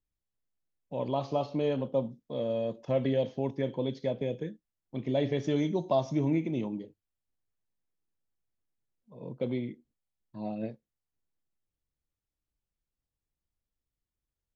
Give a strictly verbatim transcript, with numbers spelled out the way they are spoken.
और last last में मतलब third year fourth year college के आते आते उनकी लाइफ ऐसी होगी कि वो पास भी होंगे कि नहीं होंगे। और कभी, हाँ